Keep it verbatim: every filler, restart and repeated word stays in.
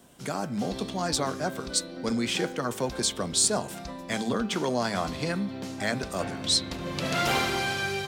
God multiplies our efforts when we shift our focus from self and learn to rely on Him and others.